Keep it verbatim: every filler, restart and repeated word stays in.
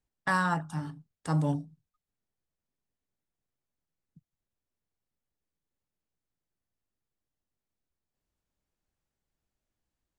Ah, tá. Tá bom.